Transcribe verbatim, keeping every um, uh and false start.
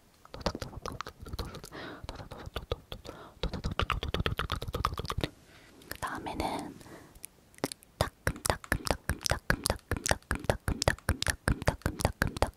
그 다음에는 따끔따끔따끔따끔따끔따끔따끔따끔따끔따끔따끔따끔따끔따끔따끔따끔따끔따끔따끔따끔따끔따끔따끔따끔따끔따끔따끔따끔따끔따끔따끔따끔따끔따끔따끔따끔따끔따끔따끔따끔따끔따끔따끔따끔따끔따끔따끔따끔따끔따끔따끔따끔따끔따끔따끔따끔따끔따끔따끔끔따끔